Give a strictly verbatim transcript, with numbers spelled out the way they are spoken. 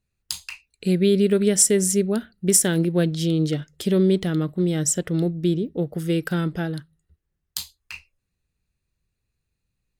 Ebiyiriro bya Ssezzibwa bisangibwa Jinja, kilomita amakumi asatu mu bbiri okuva e Kampala.